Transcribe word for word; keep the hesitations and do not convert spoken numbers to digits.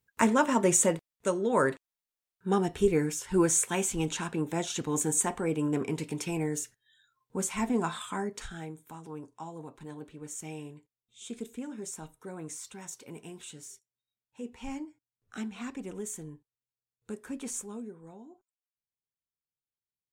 I love how they said the Lord. Mama Peters, who was slicing and chopping vegetables and separating them into containers, was having a hard time following all of what Penelope was saying. She could feel herself growing stressed and anxious. Hey, Pen, I'm happy to listen, but could you slow your roll?